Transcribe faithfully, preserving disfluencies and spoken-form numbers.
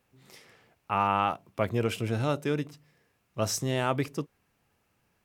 A pak mě došlo, že hele, tyjo, vlastně já bych to